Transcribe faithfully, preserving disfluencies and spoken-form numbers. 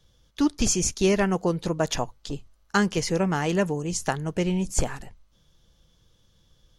Tutti si schierano contro Baciocchi, anche se oramai i lavori stanno per iniziare.